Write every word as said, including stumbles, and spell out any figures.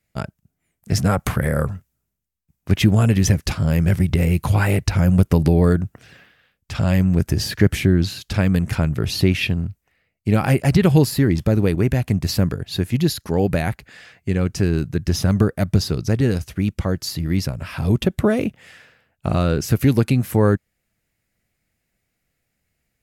It's not prayer. What you want to do is have time every day, quiet time with the Lord, time with His scriptures, time in conversation. You know, I, I did a whole series, by the way, way back in December. So if you just scroll back, you know, to the December episodes, I did a three-part series on how to pray. Uh, so if you're looking for